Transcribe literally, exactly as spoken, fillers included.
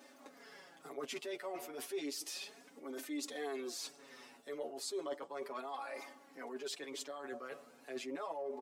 And what you take home from the feast, when the feast ends, in what will seem like a blink of an eye. You know, we're just getting started, but as you know,